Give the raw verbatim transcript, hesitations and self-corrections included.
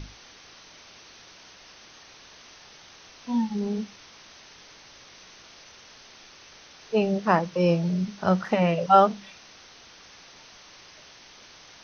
อืมจริงค่ะจริงโอเคแล้ว